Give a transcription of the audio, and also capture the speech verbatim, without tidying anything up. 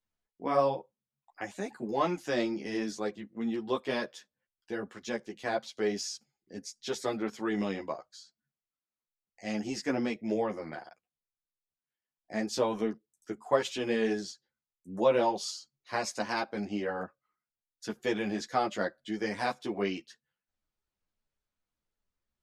Well, I think one thing is like you- when you look at their projected cap space, it's just under three million bucks, and he's going to make more than that. And so the the question is, what else has to happen here to fit in his contract? Do they have to wait